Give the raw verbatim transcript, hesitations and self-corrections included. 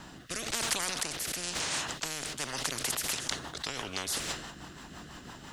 proatlantický a demokratický. Kto je od nás?